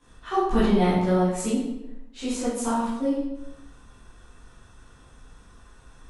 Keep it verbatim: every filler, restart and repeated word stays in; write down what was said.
"How put in Aunt Dilexie?" she said softly.